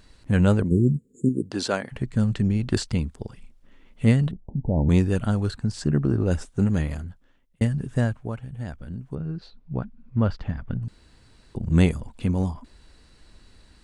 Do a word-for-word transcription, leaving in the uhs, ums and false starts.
In another mood, he would desire to come to me disdainfully, and tell me that I was considerably less than a man, and that what had happened was what must happen. The male came along.